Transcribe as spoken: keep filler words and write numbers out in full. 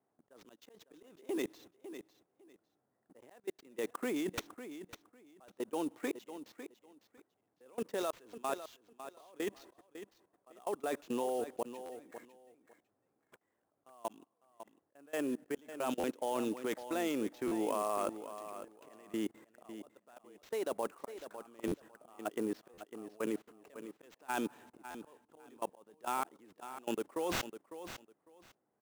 Does my church believe in it? In it? In it? They have it in their creed, creed, creed, but they don't preach. They don't preach. They don't preach. They don't tell us as much, as much about it. it. But I would like to know what know. What know. Um, um, and then Billy Graham went on to explain to uh, uh, Kennedy uh, what the Bible said about Christ about in, uh, in his in his when he when he first time told him about the die, his dying on the cross on the cross on the cross.